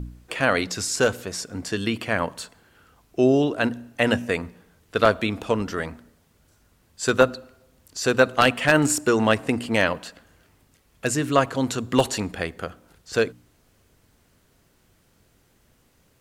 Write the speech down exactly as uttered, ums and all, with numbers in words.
carry to surface and to leak out all and anything that I've been pondering, so that, so that I can spill my thinking out, as if like onto blotting paper. So